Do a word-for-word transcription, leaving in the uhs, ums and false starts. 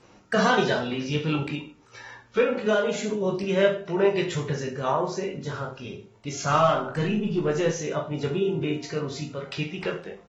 कहानी जान लीजिए फिल्म की। फिल्म की कहानी शुरू होती है पुणे के छोटे से गांव से, जहां के किसान गरीबी की वजह से अपनी जमीन बेचकर उसी पर खेती करते हैं।